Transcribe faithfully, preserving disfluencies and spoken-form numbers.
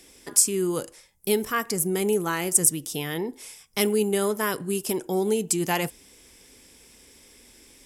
to impact as many lives as we can. And we know that we can only do that if